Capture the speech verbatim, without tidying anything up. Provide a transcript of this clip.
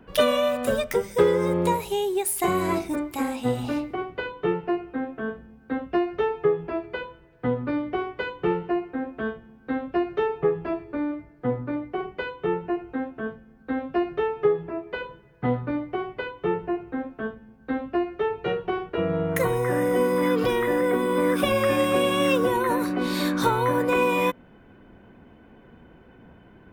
ゆく二重よさ二重